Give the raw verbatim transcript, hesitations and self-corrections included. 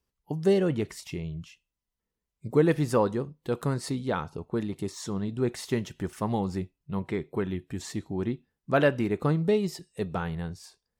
ovvero gli exchange. In quell'episodio ti ho consigliato quelli che sono i due exchange più famosi, nonché quelli più sicuri, vale a dire Coinbase e Binance.